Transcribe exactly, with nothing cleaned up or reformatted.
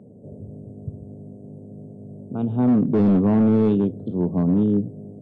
من هم به عنوان یک روحانی